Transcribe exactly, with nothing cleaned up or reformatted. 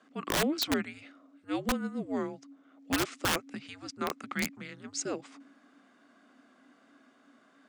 When all was ready, no one in the world would have thought that he was not the great man himself.